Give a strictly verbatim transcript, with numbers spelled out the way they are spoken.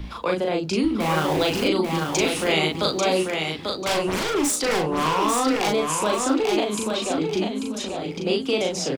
or that I do now, like it'll be different, but like, but like, it's still wrong, and it's like something you gotta do what you gotta do to like make it and survive.